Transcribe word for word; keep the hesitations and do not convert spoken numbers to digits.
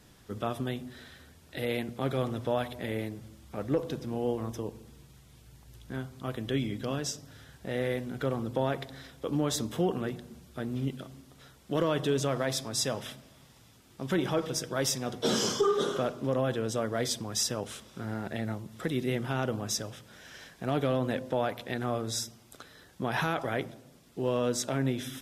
above me, and I got on the bike and I'd looked at them all and I thought, yeah, I can do you guys. And I got on the bike, but most importantly, I knew, what I do is I race myself. I'm pretty hopeless at racing other people, but what I do is I race myself, uh, and I'm pretty damn hard on myself. And I got on that bike and I was, my heart rate was only